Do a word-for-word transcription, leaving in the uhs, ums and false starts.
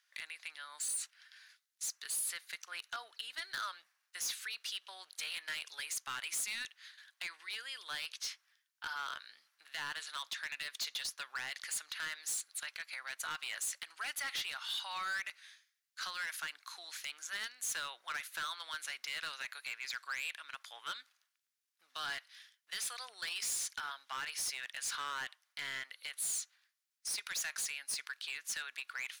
anything else specifically. Oh, even um this Free People day and night lace bodysuit. I really liked um that as an alternative to just the red, because sometimes it's like, okay, red's obvious, and red's actually a hard color to find cool things in. So when I found the ones I did, I was like, okay, these are great, I'm gonna pull them. But this little lace um, bodysuit is hot, and it's super sexy and super cute, so it would be great